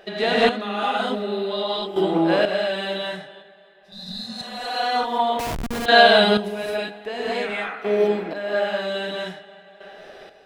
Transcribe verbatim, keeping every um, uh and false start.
جمعه وقرآنه فاتبع قرآنه